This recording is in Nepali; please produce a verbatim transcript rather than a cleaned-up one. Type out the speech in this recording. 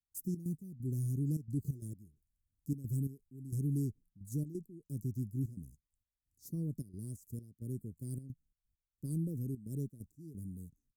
तिनाका बुढाहरूलाई दुःख लाग्यो, किनभने उनीहरूले जलेको अतिथि गृहमा छवटा लास फेला परेको कारण पाण्डवहरू मरेका थिए भन्ने